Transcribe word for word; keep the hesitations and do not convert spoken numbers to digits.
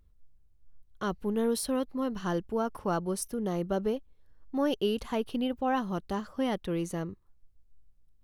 আপোনাৰ ওচৰত মই ভাল পোৱা খোৱাবস্তু নাই বাবে মই এই ঠাইখিনিৰ পৰা হতাশ হৈ আঁতৰি যাম।